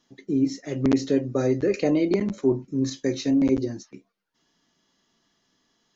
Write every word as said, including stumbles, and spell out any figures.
It is administered by the Canadian Food Inspection Agency.